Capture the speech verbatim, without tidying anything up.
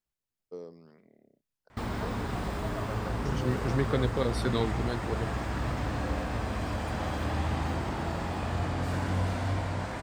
Euh... Je ne m'y connais pas assez dans le domaine pour